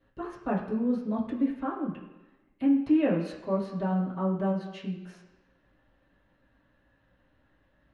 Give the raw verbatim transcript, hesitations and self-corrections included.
Passepartout was not to be found, and tears coursed down Auda's cheeks.